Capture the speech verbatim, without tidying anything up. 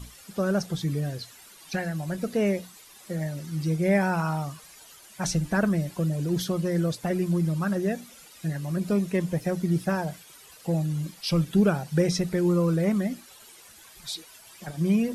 todas las posibilidades. O sea, en el momento que eh, llegué a, a sentarme con el uso de los Tiling Window Manager, en el momento en que empecé a utilizar con soltura B S P W M, pues para mí